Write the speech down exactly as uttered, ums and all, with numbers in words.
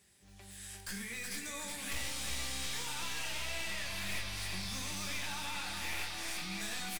Крикнув,